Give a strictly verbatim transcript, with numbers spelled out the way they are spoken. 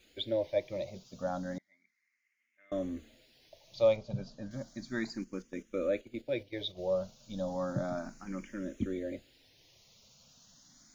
there's no effect when it hits the ground or anything. Um, so like I said, it's, it's very simplistic, but like if you play Gears of War, you know, or uh, Unreal Tournament three or anything,